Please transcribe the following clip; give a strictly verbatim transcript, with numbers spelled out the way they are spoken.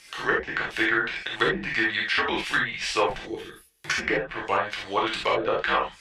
Correctly configured and ready to give you trouble-free soft water. Once again, provided from water to buy dot com.